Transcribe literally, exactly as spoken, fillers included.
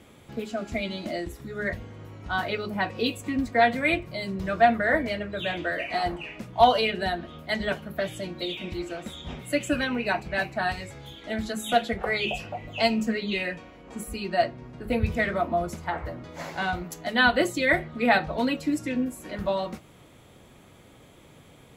Vocational training is we were uh, able to have eight students graduate in November, the end of November, and all eight of them ended up professing faith in Jesus. Six of them we got to baptize, and it was just such a great end to the year to see that the thing we cared about most happened. Um, and now this year we have only two students involved